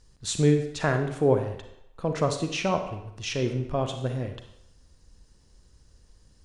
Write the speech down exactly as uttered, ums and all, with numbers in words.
The smooth, tanned forehead contrasted sharply with the shaven part of the head.